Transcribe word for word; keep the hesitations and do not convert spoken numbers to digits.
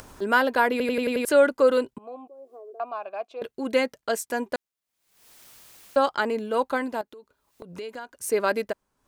माल गाडयो चड करून मुंबय हावड़ा मार्गाचेर उदेंत अस्तंत आनी लोखंड धातूक उद्देगांक सेवा दितात.